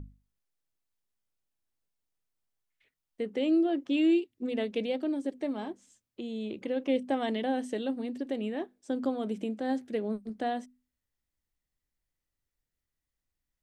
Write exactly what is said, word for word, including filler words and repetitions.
Te tengo aquí, mira, quería conocerte más y creo que esta manera de hacerlo es muy entretenida. Son como distintas preguntas.